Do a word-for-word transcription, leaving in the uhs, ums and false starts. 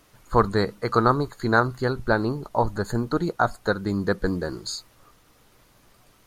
for the economic financial planning of the century after the independence.